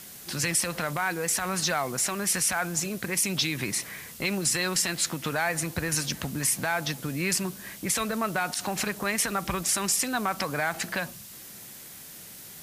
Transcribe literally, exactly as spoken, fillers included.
em seu trabalho, as salas de aula são necessárias e imprescindíveis em museus, centros culturais, empresas de publicidade e turismo e são demandados com frequência na produção cinematográfica